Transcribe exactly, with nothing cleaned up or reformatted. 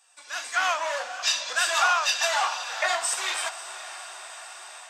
Let's go. Let's go.